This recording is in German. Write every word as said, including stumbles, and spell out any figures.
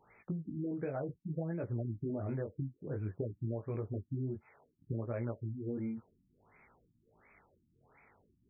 in dem Bereich zu sein. Also man ist immer anders. Also es ist ja immer so, dass man viel, wenn man sagen, auf ihren